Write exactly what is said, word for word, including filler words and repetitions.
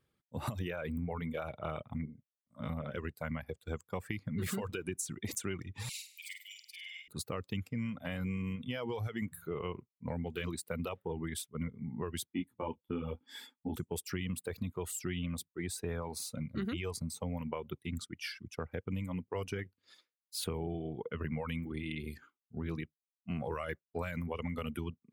well, yeah, in the morning, I, uh, I'm, uh, every time I have to have coffee. And before mm-hmm. that, it's it's really to start thinking. And yeah, we're having uh, normal daily stand-up where we, when, where we speak about uh, multiple streams, technical streams, pre-sales and, and mm-hmm. deals and so on, about the things which, which are happening on the project. So every morning we really, or I plan what I'm going to do